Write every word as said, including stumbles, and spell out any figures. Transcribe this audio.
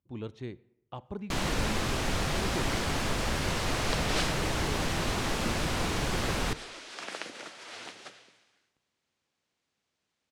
പുലർച്ചെ അപ്രതീക്ഷിത